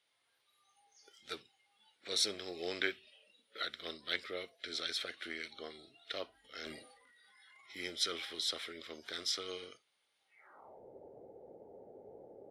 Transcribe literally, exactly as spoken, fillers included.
the person who owned it had gone bankrupt, his ice factory had gone top, and he himself was suffering from cancer.